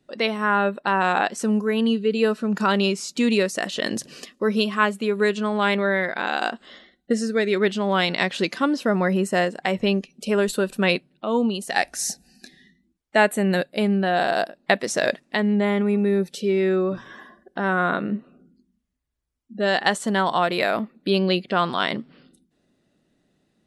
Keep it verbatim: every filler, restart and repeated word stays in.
they have uh, some grainy video from Kanye's studio sessions where he has the original line where, uh, this is where the original line actually comes from, where he says, I think Taylor Swift might owe me sex. That's in the in the episode. And then we move to um, the S N L audio being leaked online.